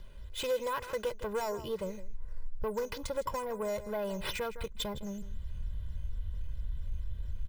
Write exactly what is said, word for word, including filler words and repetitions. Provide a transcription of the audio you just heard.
She did not forget the roe either, but went into the corner where it lay and stroked it gently.